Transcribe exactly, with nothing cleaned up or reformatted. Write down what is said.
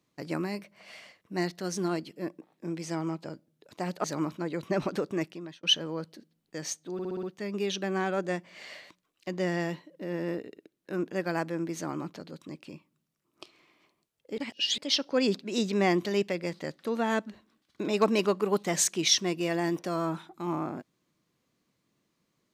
adja meg, mert az nagy önbizalmat ad. Tehát az annak nagyot nem adott neki, mert sose volt ez túltengésben nála, de, de ön, legalább önbizalmat adott neki. És akkor így, így ment, lépegetett tovább. Még a, még a groteszk is megjelent a, a